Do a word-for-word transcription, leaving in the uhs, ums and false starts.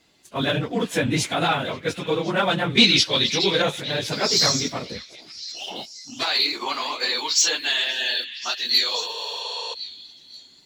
Aldearen urtzen diska da, aurkeztuko duguna, baina bi disko ditugu, beraz, zergatik handi parte. Bai, bueno, urtzen ematen dio